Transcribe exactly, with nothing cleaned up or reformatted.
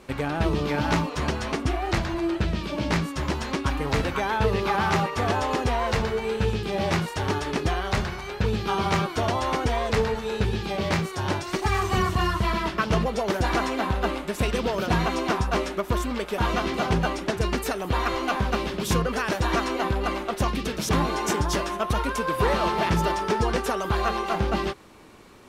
Legal, legal. I can't wait to go, legal. Gonna the weekend start now. We are gonna the weekend start. I know I wanna, uh, uh, uh, they say they wanna, uh, uh, uh, but first we make it, uh, uh, uh, and then we tell them, uh, uh, uh, we show them how to, uh, uh, uh, I'm talking to the school teacher, I'm talking to the real pastor, we wanna tell them, uh, uh, uh,